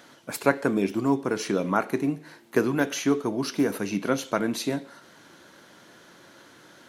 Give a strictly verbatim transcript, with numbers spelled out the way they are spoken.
Es tracta més d'una operació de màrqueting que d'una acció que busqui afegir transparència